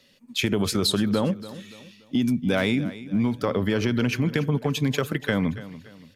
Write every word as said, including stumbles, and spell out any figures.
tira você da solidão. E daí, no, eu viajei durante muito tempo no continente africano.